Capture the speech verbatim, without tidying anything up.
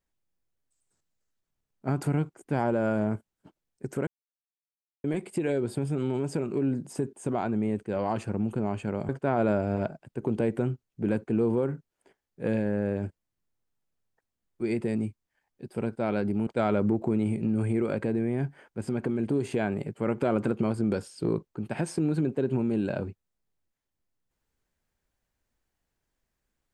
انا اتفرجت على اتفرجت انميات كتير قوي، بس مثلا مثلا نقول ست سبع انميات كده او عشرة، ممكن عشرة. اتفرجت على اتاك اون تايتن، بلاك كلوفر، آه وايه تاني، اتفرجت على ديمون، اتفرجت على بوكو ني- نو هيرو اكاديميا، بس ما كملتوش يعني، اتفرجت على ثلاث مواسم بس، وكنت حاسس الموسم الثالث ممل قوي.